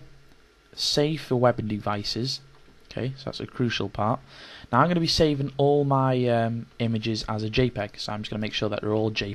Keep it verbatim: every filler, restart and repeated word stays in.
save for web and devices. Okay, so that's a crucial part. Now I'm going to be saving all my um, images as a JPEG, so I'm just going to make sure that they're all JPEG.